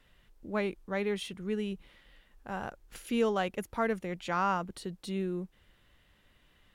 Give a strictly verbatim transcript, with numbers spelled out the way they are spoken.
White writers should really uh, feel like it's part of their job to do